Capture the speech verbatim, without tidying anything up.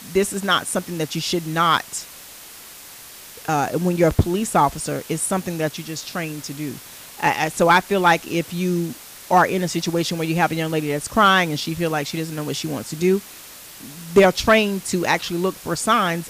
this is not something that you should not, uh, when you're a police officer, is something that you just trained to do. Uh, so I feel like if you are in a situation where you have a young lady that's crying and she feel like she doesn't know what she wants to do, they're trained to actually look for signs